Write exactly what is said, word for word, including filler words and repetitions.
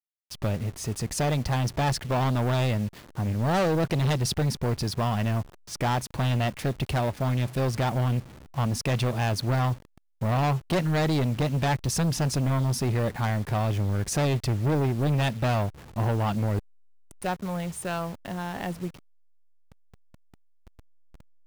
But it's it's exciting times, basketball on the way, and I mean, we're already looking ahead to spring sports as well. I know Scott's planning that trip to California. Phil's got one on the schedule as well. We're all getting ready and getting back to some sense of normalcy here at Hiram College, and we're excited to really ring that bell a whole lot more. Definitely. So uh, as we